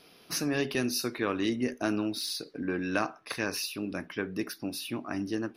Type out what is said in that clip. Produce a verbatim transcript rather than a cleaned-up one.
La North American Soccer League annonce le la création d'un club d'expansion à Indianapolis.